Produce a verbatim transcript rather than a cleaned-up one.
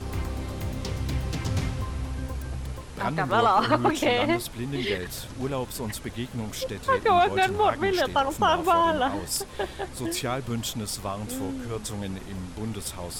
Brandenburg und Landesblindengeld, Urlaubs- und Begegnungsstätte in Reutenhagen steht offenbar vor dem Aus. Sozialbündnis warnt vor Kürzungen im Bundeshaushalt.